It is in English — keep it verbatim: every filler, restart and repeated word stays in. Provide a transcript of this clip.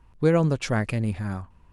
We're on the track anyhow.